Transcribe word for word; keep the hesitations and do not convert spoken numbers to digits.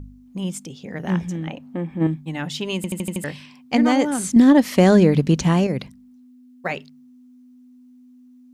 needs to hear that mm-hmm. tonight. Mm-hmm. You know, she needs to hear. And that it's not a failure to be tired. Right.